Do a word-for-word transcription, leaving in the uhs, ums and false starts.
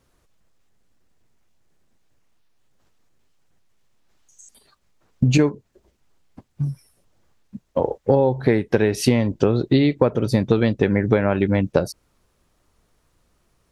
Yo, o- ok, trescientos y cuatrocientos veinte mil, bueno, alimentas.